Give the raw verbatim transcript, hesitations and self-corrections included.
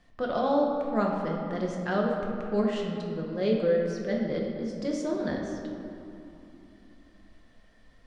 But all profit that is out of proportion to the labor expended is dishonest.